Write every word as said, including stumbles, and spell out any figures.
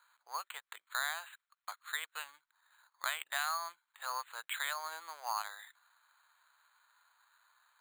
Look at the grass a-creeping right down till it's a-trailing in the water.